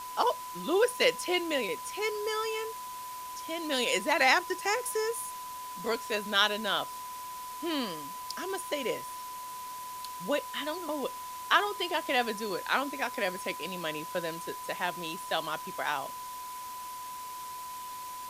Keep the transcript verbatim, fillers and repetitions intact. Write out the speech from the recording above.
Oh, Lewis said ten million. ten million? ten million. Is that after taxes? Brooke says not enough. Hmm. I'm going to say this. What? I don't know. I don't think I could ever do it. I don't think I could ever take any money for them to, to have me sell my people out.